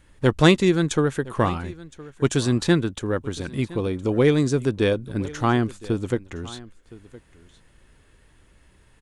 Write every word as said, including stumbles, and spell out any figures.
Their plaintive and terrific cry, which was intended to represent equally the wailings of the dead and the triumph to the victors,